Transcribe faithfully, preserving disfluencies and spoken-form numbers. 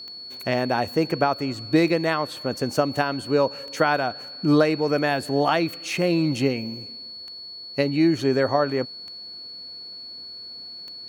And I think about these big announcements, and sometimes we'll try to label them as life-changing. And usually they're hardly a